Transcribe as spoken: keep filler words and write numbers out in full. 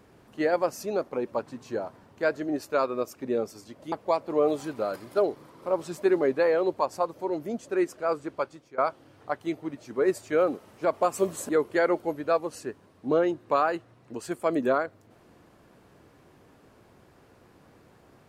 que é a vacina para hepatite A, que é administrada nas crianças de quinze a quatro anos de idade. Então, para vocês terem uma ideia, ano passado foram vinte e três casos de hepatite A aqui em Curitiba. Este ano já passam de cem. Eu quero convidar você, mãe, pai, você familiar,